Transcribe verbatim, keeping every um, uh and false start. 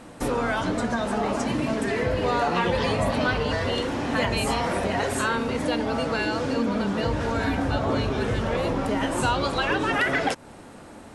Sora twenty eighteen. Well, I released my E P, Hi yes. Baby. Yes. Um, it's done really well. It was on the Billboard Bubbling one hundred. Yes. So I was like, oh my God.